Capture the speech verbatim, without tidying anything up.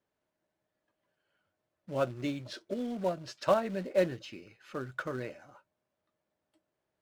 One needs all one's time and energy for a career.